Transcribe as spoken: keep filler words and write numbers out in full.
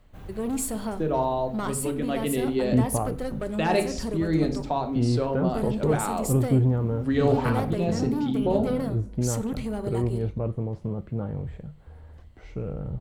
it all, was looking like an idiot. That experience taught me so much about real happiness in people. Zginacze, które również bardzo mocno napinają się przy